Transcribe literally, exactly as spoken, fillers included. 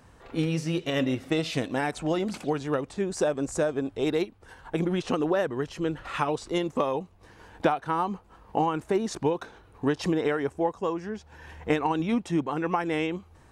Easy and efficient. Max Williams, four zero two, seven seven eight eight. I can be reached on the web, richmond house info dot com, on Facebook, Richmond Area Foreclosures, and on YouTube under my name,